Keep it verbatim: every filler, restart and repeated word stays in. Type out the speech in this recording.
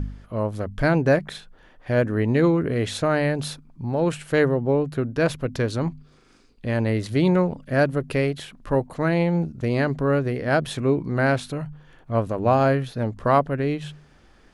of the Pandects had renewed a science most favorable to despotism, and his venal advocates proclaimed the emperor the absolute master of the lives and properties